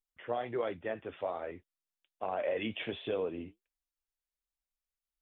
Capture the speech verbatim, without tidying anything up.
trying to identify uh, at each facility